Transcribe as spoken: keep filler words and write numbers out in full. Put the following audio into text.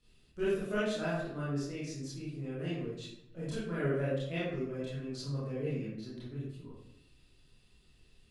But if the French laughed at my mistakes in speaking their language, I took my revenge amply by turning some of their idioms into ridicule.